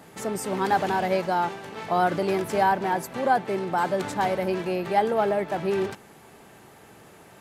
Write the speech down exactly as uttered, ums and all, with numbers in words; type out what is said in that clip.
मौसम सुहाना बना रहेगा और दिल्ली एन सी आर में आज पूरा दिन बादल छाए रहेंगे। येलो अलर्ट अभी